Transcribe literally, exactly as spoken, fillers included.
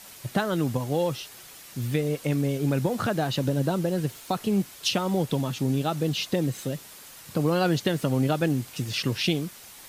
נתן לנו בראש, והם עם אלבום חדש, הבן אדם בין איזה פאקינג תשע מאות או משהו, הוא נראה בין שתים עשרה, טוב, הוא לא נראה בין שתים עשרה, אבל הוא נראה בין כזה שלושים,